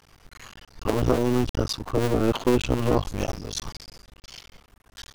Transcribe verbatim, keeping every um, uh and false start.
تا بتوانند کسب و کاری برای خودشان راه بیاندازند.